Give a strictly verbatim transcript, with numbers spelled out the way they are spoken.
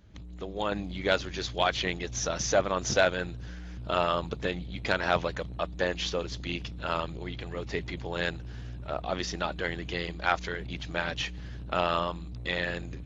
the one you guys were just watching, it's uh, seven on seven, um, but then you kind of have like a, a bench, so to speak, um, where you can rotate people in. Uh, obviously not during the game, after each match. Um, and